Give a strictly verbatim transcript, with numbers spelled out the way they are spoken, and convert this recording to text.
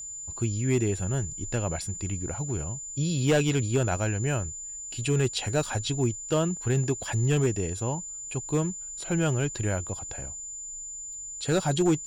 그 이유에 대해서는 이따가 말씀드리기로 하고요. 이 이야기를 이어나가려면 기존에 제가 가지고 있던 브랜드 관념에 대해서 조금 설명을 드려야 할 것 같아요. 제가 가지고 있던